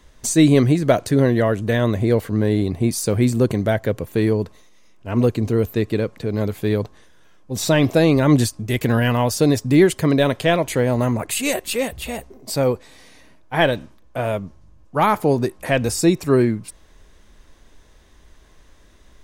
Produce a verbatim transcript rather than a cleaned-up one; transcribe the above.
See him, he's about two hundred yards down the hill from me, and he's so he's looking back up a field, and I'm looking through a thicket up to another field. Well, same thing, I'm just dicking around. All of a sudden, this deer's coming down a cattle trail, and I'm like, shit, shit, shit. So I had a, a rifle that had the see-through